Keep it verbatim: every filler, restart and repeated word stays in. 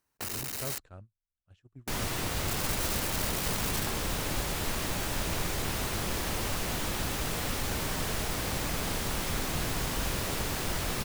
When it does come, I shall be ready.